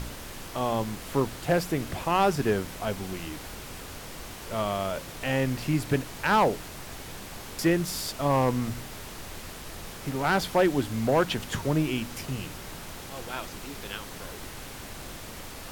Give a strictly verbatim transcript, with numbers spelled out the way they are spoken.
um, for testing positive, I believe. Uh, and he's been out since um, the last fight was March of twenty eighteen. Oh, wow. So he's been out for